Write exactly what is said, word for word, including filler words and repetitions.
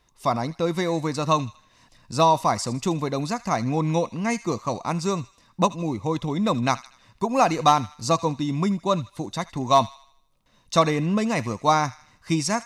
phản ánh tới vê o vê Giao thông. Do phải sống chung với đống rác thải ngồn ngộn ngay cửa khẩu An Dương, bốc mùi hôi thối nồng nặc, cũng là địa bàn do công ty Minh Quân phụ trách thu gom. Cho đến mấy ngày vừa qua, khi rác